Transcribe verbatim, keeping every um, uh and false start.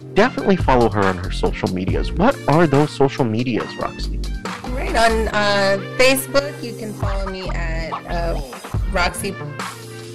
definitely follow her on her social medias. What are those social medias, Roxy? Right, on uh, Facebook, you can follow me at uh, Roxy